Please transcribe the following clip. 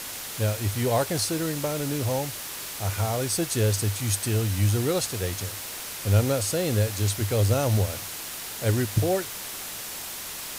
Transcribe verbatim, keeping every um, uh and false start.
Now, if you are considering buying a new home, I highly suggest that you still use a real estate agent. And I'm not saying that just because I'm one. A report